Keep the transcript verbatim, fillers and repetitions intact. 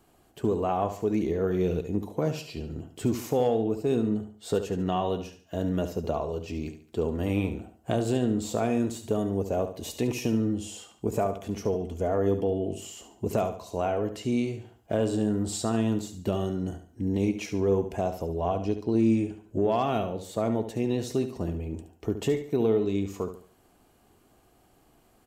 to allow for the area in question to fall within such a knowledge and methodology domain, as in science done without distinctions, without controlled variables, without clarity, as in science done naturopathologically, while simultaneously claiming, particularly for